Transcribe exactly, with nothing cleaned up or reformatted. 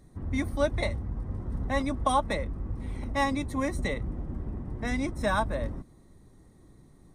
You flip it, and you pop it, and you twist it, and you tap it.